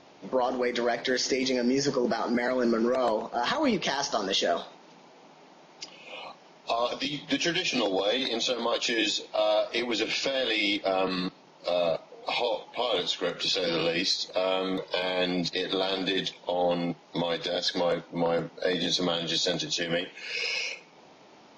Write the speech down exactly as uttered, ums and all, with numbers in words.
Broadway director staging a musical about Marilyn Monroe. Uh, how were you cast on the show? Uh, the, the traditional way, in so much as uh, it was a fairly um, uh, hot pilot script, to say the least, um, and it landed on my desk. My, my agents and managers sent it to me.